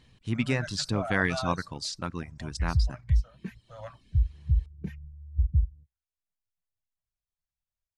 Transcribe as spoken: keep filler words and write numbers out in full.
He began to stow various articles snugly into his knapsack.